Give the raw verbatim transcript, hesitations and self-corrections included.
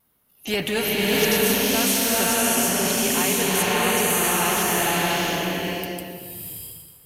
Wir dürfen nicht zulassen, dass diese durch die Eile des Wahnsinns erreicht werden.